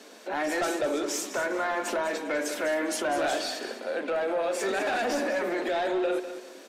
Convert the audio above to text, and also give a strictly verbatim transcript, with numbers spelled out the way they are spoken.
And stunt double, stuntman slash best friend slash, slash uh, driver slash every guy who does